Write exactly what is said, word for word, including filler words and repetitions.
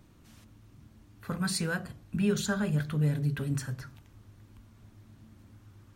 Formazioak bi osagai hartu behar ditu aintzat.